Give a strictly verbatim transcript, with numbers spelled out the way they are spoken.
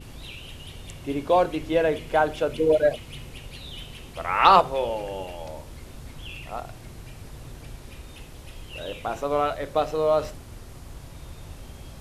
Ti ricordi chi era il calciatore? Bravo! Ah. È passato la... È passato la